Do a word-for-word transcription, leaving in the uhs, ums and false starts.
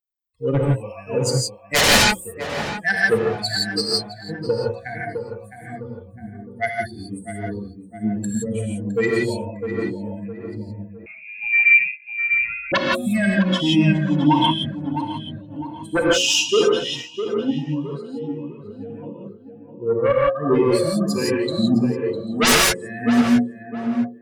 political violence, and afterwards, political attack on practices and congressional baseball. What can change the world? What should or are we some say